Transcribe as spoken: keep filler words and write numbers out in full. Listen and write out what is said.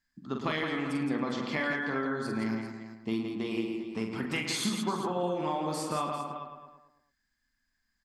the players on the team, they're a bunch of characters, and they they they they predict Super Bowl and all this stuff.